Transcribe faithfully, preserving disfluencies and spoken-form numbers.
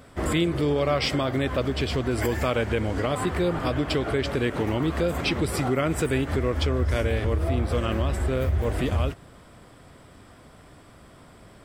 Fiind oraș magnet, aduce și o dezvoltare demografică, aduce o creștere economică și cu siguranță veniturilor celor care vor fi în zona noastră vor fi alte.